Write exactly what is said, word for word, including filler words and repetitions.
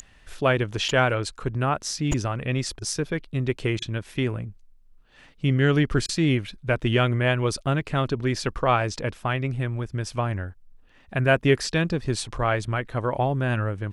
Flight of the Shadows could not seize on any specific indication of feeling. He merely perceived that the young man was unaccountably surprised at finding him with Miss Viner, and that the extent of his surprise might cover all manner of